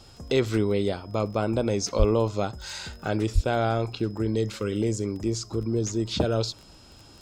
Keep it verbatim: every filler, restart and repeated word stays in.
everywhere. Yeah, but Bandana is all over. And we thank you, Grenade, for releasing this good music. Shout out